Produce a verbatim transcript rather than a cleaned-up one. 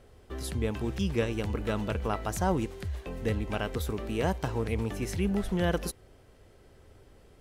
ratus sembilan puluh tiga yang bergambar kelapa sawit, dan lima ratus rupiah tahun emisi seribu sembilan ratus